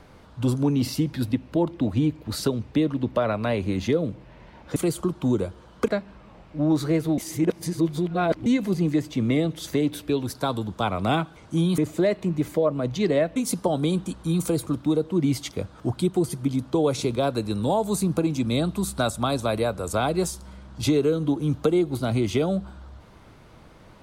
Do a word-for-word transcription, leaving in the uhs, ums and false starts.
dos municípios de Porto Rico, São Pedro do Paraná e região, infraestrutura. Os resultados investimentos feitos pelo Estado do Paraná e refletem de forma direta, principalmente em infraestrutura turística, o que possibilitou a chegada de novos empreendimentos nas mais variadas áreas, gerando empregos na região,